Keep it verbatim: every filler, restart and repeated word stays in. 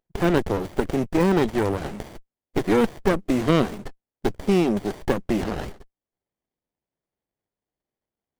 chemicals that can damage your lens. If you're a step behind, the team's a step behind.